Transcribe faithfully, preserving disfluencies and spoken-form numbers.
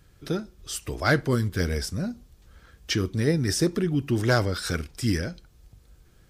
С това е по-интересна, че от нея не се приготовлява хартия,